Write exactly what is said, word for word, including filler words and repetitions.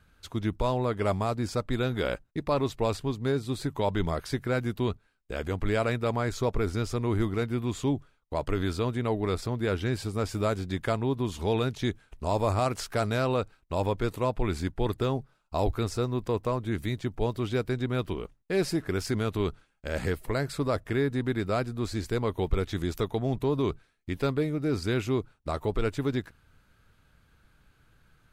de Paula, Gramado e Sapiranga. E para os próximos meses, o Cicobi Maxicrédito deve ampliar ainda mais sua presença no Rio Grande do Sul, com a previsão de inauguração de agências nas cidades de Canudos, Rolante, Nova Hartz, Canela, Nova Petrópolis e Portão, alcançando um total de vinte pontos de atendimento. Esse crescimento é reflexo da credibilidade do sistema cooperativista como um todo e também o desejo da cooperativa de